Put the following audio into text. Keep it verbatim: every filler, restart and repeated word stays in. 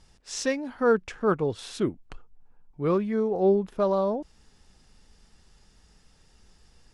Sing her turtle soup, will you, old fellow?